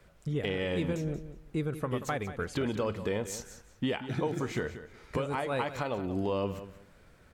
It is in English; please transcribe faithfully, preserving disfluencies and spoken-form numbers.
Yeah, and even even from a fighting perspective. Doing a delicate dance? Yeah, oh, for sure. But I, like, I kind of love